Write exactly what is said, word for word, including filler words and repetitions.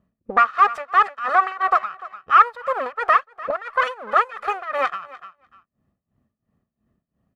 ᱵᱟᱦᱟ ᱪᱮᱛᱟᱱ ᱟᱞᱚᱢ ᱞᱮᱵᱮᱫᱚᱜᱼᱟ᱾ ᱟᱢ ᱡᱩᱫᱤᱢ ᱞᱮᱵᱮᱫᱟ ᱚᱱᱟ ᱠᱚ ᱤᱧ ᱵᱟᱹᱧ ᱟᱹᱠᱷᱨᱤᱧ ᱫᱟᱲᱮᱭᱟᱜᱼᱟ᱾